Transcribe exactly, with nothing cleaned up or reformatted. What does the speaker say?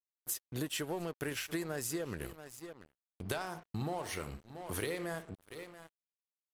для чего мы пришли на землю. Да, можем. Время